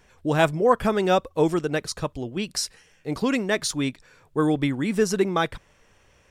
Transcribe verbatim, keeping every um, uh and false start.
We'll have more coming up over the next couple of weeks, including next week, where we'll be revisiting my